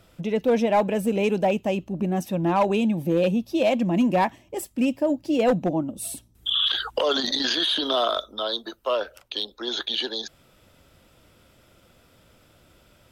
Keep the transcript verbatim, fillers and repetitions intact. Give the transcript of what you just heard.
O diretor-geral brasileiro da Itaipu Binacional, Enio V R, que é de Maringá, explica o que é o bônus. Olha, existe na, na Embepar, que é a empresa que gerencia